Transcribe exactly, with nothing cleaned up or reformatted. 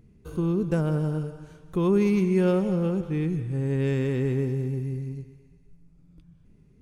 खुदा कोई और है।